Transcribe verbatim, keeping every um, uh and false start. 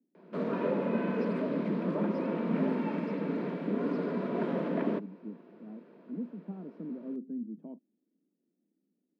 And this is part of some of the other things we talked